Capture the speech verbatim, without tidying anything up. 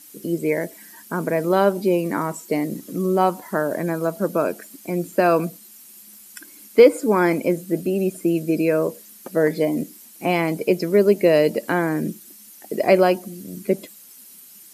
easier. Uh, but I love Jane Austen, love her, and I love her books. And so this one is the B B C video version, and it's really good. Um, I like the